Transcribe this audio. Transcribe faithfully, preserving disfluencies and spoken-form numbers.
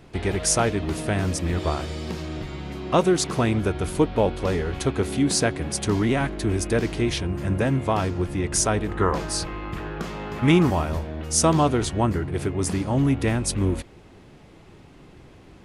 to get excited with fans nearby. Others claim that the football player took a few seconds to react to his dedication and then vibe with the excited girls. Meanwhile, some others wondered if it was the only dance move